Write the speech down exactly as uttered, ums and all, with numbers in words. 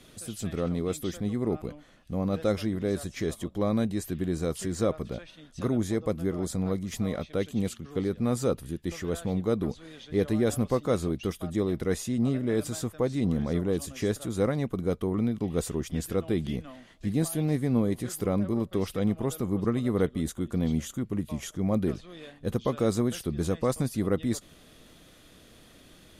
Центральной и Восточной Европы, но она также является частью плана дестабилизации Запада. Грузия подверглась аналогичной атаке несколько лет назад, в две тысячи восьмом году, и это ясно показывает, то, что делает Россия, не является совпадением, а является частью заранее подготовленной долгосрочной стратегии. Единственное вино этих стран было то, что они просто выбрали европейскую экономическую и политическую модель. Это показывает, что безопасность европейской